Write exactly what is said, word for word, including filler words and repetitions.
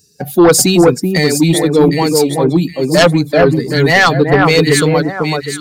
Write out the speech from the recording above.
Four seasons, and we used to go once a week, every Thursday. And now the demand is so much.